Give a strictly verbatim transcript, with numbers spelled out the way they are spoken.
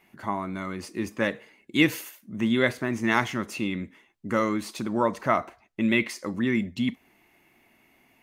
Colin, though, is, is that if the U S men's national team goes to the World Cup and makes a really deep